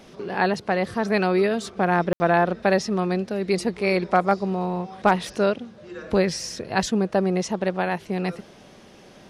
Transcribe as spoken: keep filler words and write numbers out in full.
a las parejas de novios para preparar para ese momento, y pienso que el Papa como pastor pues asume también esa preparación.